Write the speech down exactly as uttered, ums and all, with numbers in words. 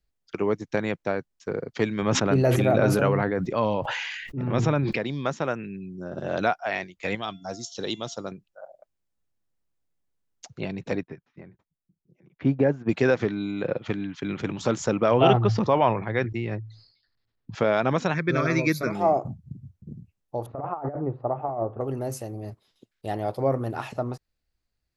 الروايات التانية بتاعت فيلم مثلا الفيل الازرق الأزرق مثلا. والحاجات دي. اه يعني امم. مثلا كريم مثلا، آه، لا يعني كريم عبد العزيز تلاقيه مثلا، يعني تالت يعني، يعني في جذب كده في ال- في ال- في ال- في المسلسل بقى، وغير فاهم. القصة طبعا والحاجات دي يعني. فأنا مثلا أحب لا النوعية دي هو جدا يعني. بصراحة، هو بصراحة عجبني بصراحة تراب الماس يعني، ما يعني يعتبر من أحسن